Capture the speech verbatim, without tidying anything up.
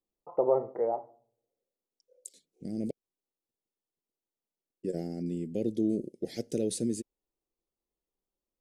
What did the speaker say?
بنك يعني. انا ب- يعني برضو، وحتى لو سامي